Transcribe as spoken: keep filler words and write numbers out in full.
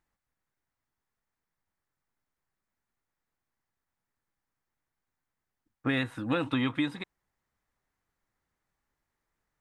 Pues bueno, tú, yo pienso que